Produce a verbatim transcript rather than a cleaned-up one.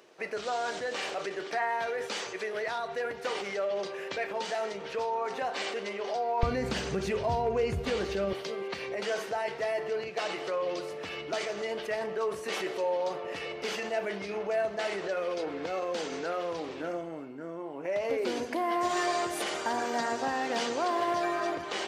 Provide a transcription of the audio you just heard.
I've been to London, I've been to Paris, even way out there in Tokyo, back home down in Georgia, to New Orleans, but you always steal the show. And just like that, girl, you got me froze, like a Nintendo sixty-four. If you never knew, well, now you know. No, no, no, no, hey. Girls all over the world.